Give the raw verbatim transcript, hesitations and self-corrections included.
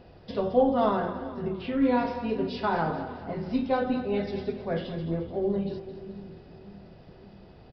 to hold on to the curiosity of a child and seek out the answers to questions we have only just